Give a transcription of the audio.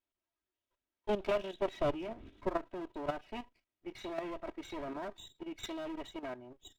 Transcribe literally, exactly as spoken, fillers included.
Incloses de sèrie, corrector ortogràfic, diccionari de partició de mots i diccionari de sinònims.